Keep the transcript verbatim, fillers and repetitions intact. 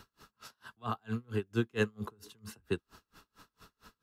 Voir Almur et deux canons en costume, ça fait